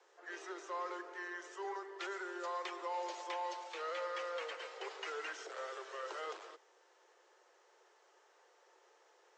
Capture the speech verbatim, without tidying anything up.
ਕਿਸੇ ਸਾਲ ਕੀ ਸੁਣ ਤੇਰੇ ਯਾਰ ਦਾ ਸਾਫ ਹੈ ਉਹ ਤੇਰੇ ਸ਼ਹਿਰ ਮਹਿਲ